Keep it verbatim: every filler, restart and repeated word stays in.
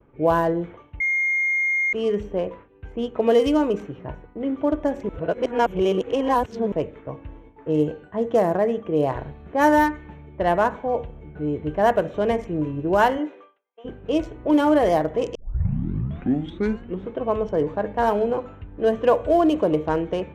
cual irse, ¿sí? Como le digo a mis hijas, no importa si el aspecto, eh, hay que agarrar y crear. Cada trabajo de, de cada persona es individual y es una obra de arte. Nosotros vamos a dibujar cada uno nuestro único elefante